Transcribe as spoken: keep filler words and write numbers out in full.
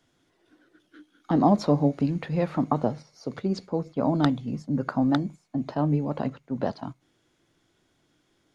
I'm also hoping to hear from others, so please post your own ideas in the comments and tell me what I could do better.